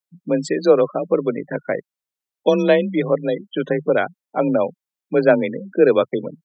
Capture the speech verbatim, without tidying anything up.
मोनसे जर'खा फोरबोनि थाखाय अनलाइन बिहरनाय जुथाइफोरा आंनाव मोजाङैनो गोरोबाखैमोन।